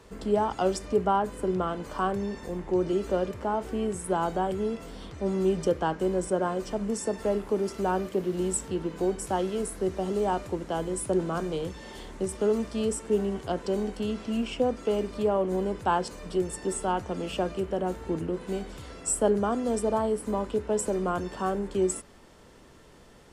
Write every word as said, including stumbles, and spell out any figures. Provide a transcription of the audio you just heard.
किया और उसके बाद सलमान खान उनको लेकर काफ़ी ज़्यादा ही उम्मीद जताते नजर आए। छब्बीस अप्रैल को रुसलान के रिलीज़ की रिपोर्ट्स आई है। इससे पहले आपको बता दें सलमान ने इस फिल्म की स्क्रीनिंग अटेंड की, टी शर्ट पेयर किया। उन्होंने पैस्ट जींस के साथ हमेशा की तरह कूल लुक में सलमान नजर आए। इस मौके पर सलमान खान के